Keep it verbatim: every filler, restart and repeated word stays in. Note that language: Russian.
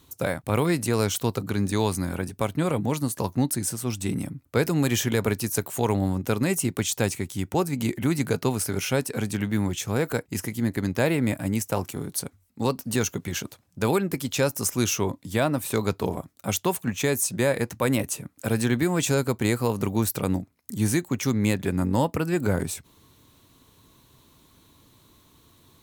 Порой, делая что-то грандиозное ради партнера, можно столкнуться и с осуждением. Поэтому мы решили обратиться к форумам в интернете и почитать, какие подвиги люди готовы совершать ради любимого человека и с какими комментариями они сталкиваются. Вот девушка пишет. Довольно-таки часто слышу «я на все готова». А что включает в себя это понятие? Ради любимого человека приехала в другую страну. Язык учу медленно, но продвигаюсь.